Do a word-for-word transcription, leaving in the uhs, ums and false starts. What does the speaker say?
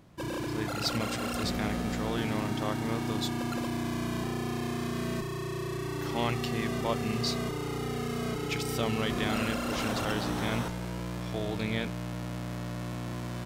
played this much with this kind of controller, you know what I'm talking about, those concave buttons. Put your thumb right down in it, pushing as hard as you can, holding it.